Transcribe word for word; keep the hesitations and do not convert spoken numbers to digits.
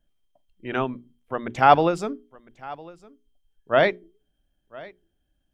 you know, from metabolism, from metabolism, right? Right?